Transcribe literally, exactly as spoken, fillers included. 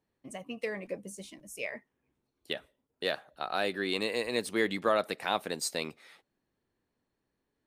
I think they're in a good position this year. Yeah, yeah, I agree. And, it, and it's weird. You brought up the confidence thing.